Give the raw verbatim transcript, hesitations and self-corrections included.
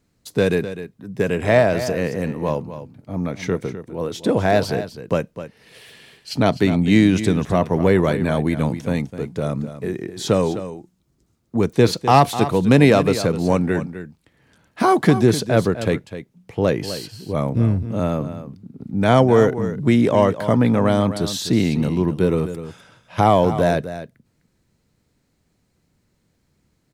that it that it has, and, and well, I'm not sure if it well, it still has it, but but it's not being used in the proper way right now. We don't think, but um, so with this obstacle, many of us have wondered, how could this ever take place? Well, mm-hmm. uh, now we're we are coming around to seeing a little bit of how that